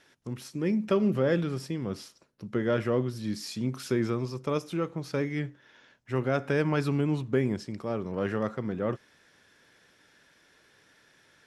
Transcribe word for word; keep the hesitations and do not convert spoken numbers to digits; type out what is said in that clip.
Não precisa nem tão velhos assim, mas tu pegar jogos de cinco seis anos atrás, tu já consegue jogar até mais ou menos bem, assim, claro, não vai jogar com a melhor